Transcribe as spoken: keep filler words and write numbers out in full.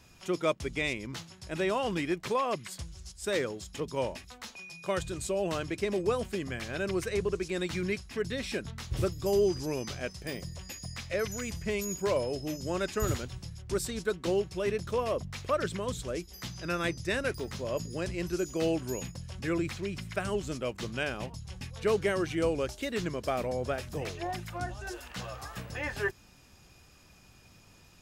took up the game, and they all needed clubs. Sales took off. Karsten Solheim became a wealthy man and was able to begin a unique tradition, the Gold Room at Ping. Every Ping pro who won a tournament received a gold-plated club, putters mostly, and an identical club went into the Gold Room. Nearly three thousand of them now. Joe Garagiola kidded him about all that gold. These are